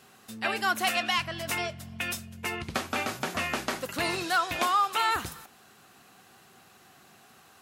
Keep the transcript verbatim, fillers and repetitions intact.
And we're gonna take it back a little bit. The clean up woman.